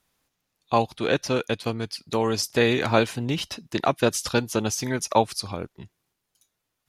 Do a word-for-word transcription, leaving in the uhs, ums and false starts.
Auch Duette, etwa mit Doris Day, halfen nicht, den Abwärtstrend seiner Singles aufzuhalten.